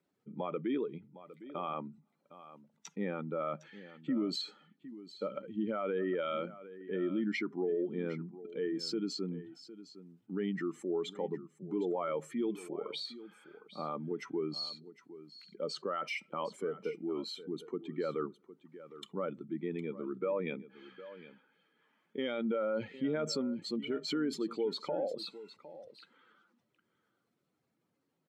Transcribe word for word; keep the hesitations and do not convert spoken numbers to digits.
Matabele. Um, um, and, uh, and he was he was uh, he had a uh, a leadership role in a citizen ranger force called the Bulawayo Field Force, um, which was a scratch outfit that was was put together right at the beginning of the rebellion. And uh, he had some some seriously close calls.